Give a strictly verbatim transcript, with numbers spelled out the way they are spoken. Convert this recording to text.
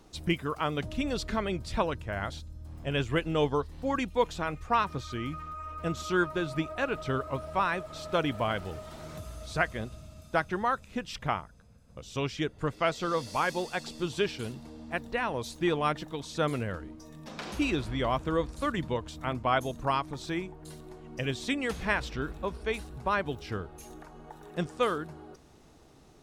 speaker on the King is Coming telecast, and has written over forty books on prophecy and served as the editor of five study Bibles. Second, Doctor Mark Hitchcock, Associate Professor of Bible Exposition at Dallas Theological Seminary. He is the author of thirty books on Bible prophecy and is senior pastor of Faith Bible Church. And third,